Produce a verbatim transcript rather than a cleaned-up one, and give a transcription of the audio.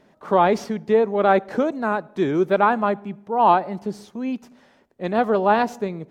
Christ who did what I could not do, that I might be brought into sweet and everlasting